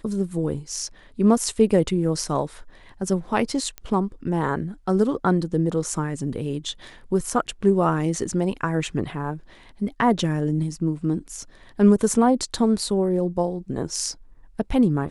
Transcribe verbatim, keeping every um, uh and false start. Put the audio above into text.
of the voice, you must figure to yourself as a whitish, plump man, a little under the middle size and age, with such blue eyes as many Irishmen have, and agile in his movements, and with a slight tonsorial baldness. A penny might